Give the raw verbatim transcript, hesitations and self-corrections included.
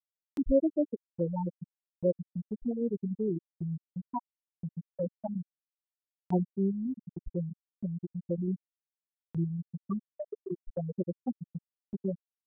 Computer physics realizes that it is necessary to engage in contact with the first time. And seeing the things can be introduced in the concept of the scientific process again.